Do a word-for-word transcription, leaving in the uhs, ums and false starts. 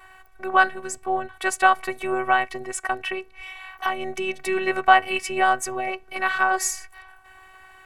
The one who was born just after you arrived in this country. I indeed do live about eighty yards away, in a house